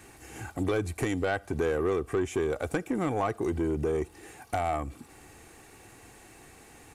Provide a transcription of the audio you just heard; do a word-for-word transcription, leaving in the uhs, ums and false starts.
I'm glad you came back today. I really appreciate it. I think you're going to like what we do today. Um,